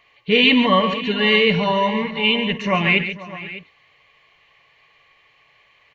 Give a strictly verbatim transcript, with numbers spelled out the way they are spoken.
He moved to a home in Detroit.